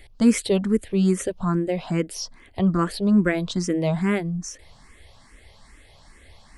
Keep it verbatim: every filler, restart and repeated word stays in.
They stood with wreaths upon their heads and blossoming branches in their hands.